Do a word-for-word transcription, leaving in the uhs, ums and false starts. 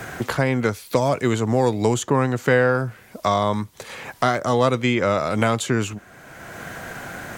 kind of thought it was a more low-scoring affair. Um, I, a lot of the uh, announcers